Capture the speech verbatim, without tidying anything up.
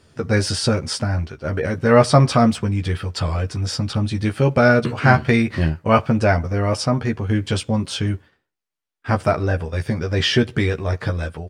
that there's a certain standard. I mean, there are some times when you do feel tired, and sometimes you do feel bad or happy yeah. or up and down. But there are some people who just want to have that level. They think that they should be at like a level,